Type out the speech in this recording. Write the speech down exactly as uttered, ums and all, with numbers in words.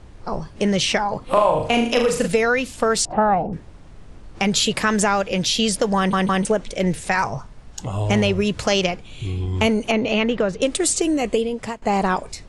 in the show. Oh. And it was the very first time. And she comes out and she's the one who flipped and fell. Oh. And they replayed it. Mm. And, and Andy goes, interesting that they didn't cut that out.